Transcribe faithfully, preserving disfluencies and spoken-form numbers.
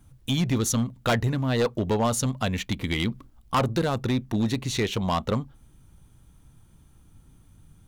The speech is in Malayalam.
ഈ ദിവസം കഠിനമായ ഉപവാസം അനുഷ്ഠിക്കുകയും അർദ്ധരാത്രി പൂജയ്ക്ക് ശേഷം മാത്രം